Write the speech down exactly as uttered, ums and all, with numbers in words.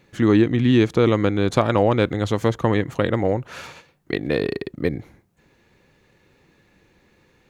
flyver hjem i lige efter, eller man øh, tager en overnatning, og så først kommer hjem fredag morgen. Men, øh, men